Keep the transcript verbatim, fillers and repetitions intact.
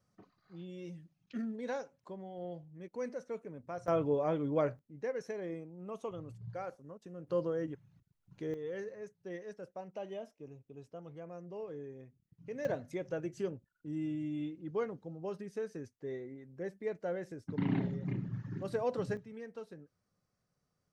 Y mira, como me cuentas, creo que me pasa algo, algo igual. Y debe ser eh, no solo en nuestro caso, ¿no? Sino en todo ello. Que es- este, estas pantallas que, le- que le estamos llamando eh, generan cierta adicción. Y, y bueno, como vos dices, este, despierta a veces como que, no sé, otros sentimientos en,